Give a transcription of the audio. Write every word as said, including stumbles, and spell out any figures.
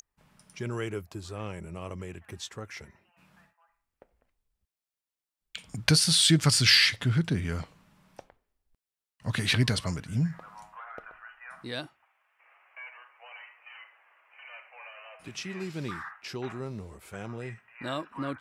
Generative design and automated construction. Das ist jedenfalls eine schicke Hütte hier. Okay, ich rede erstmal mit ihm. Ja. Did she leave any children or family? No, no